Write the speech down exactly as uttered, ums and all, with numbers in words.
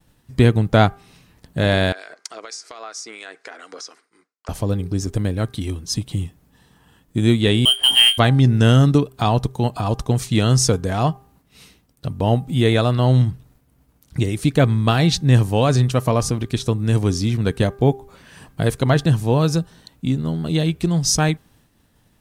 perguntar, é, ela vai se falar assim, ai caramba, só tá falando inglês até melhor que eu, não sei o que. Entendeu? E aí vai minando a, auto, a autoconfiança dela, tá bom? E aí ela não... E aí fica mais nervosa, a gente vai falar sobre a questão do nervosismo daqui a pouco, aí fica mais nervosa e, não, e aí que não sai